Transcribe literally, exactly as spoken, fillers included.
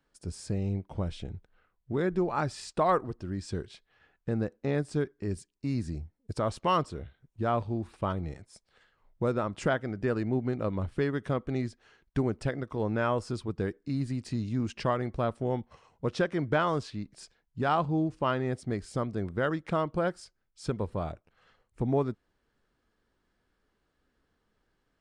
It's the same question. Where do I start with the research? And the answer is easy. It's our sponsor, Yahoo Finance. Whether I'm tracking the daily movement of my favorite companies, doing technical analysis with their easy-to-use charting platform, or checking balance sheets, Yahoo Finance makes something very complex simplified. For more than